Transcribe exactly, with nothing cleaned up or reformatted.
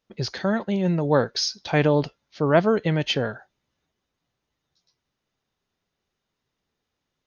is currently in the works titled Forever Immature.